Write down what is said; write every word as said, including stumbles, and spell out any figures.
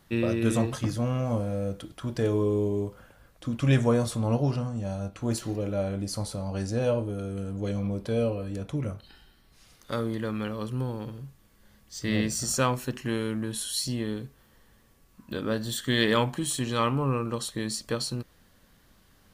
Bah, deux ans de Et prison, euh, tout tout est au... tout- tous les voyants sont dans le rouge, hein. Il y a, tout est sur la licence en réserve, euh, voyant moteur, euh, il y a tout là. ah oui, là malheureusement, euh, c'est Ouais. c'est ça en fait le, le souci euh, de, bah, de ce que et en plus généralement lorsque ces personnes